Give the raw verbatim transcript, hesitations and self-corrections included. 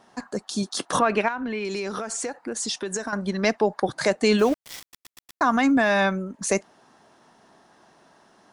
qui, qui programme les, les recettes, là, si je peux dire, entre guillemets, pour, pour traiter l'eau. Quand même, euh, c'est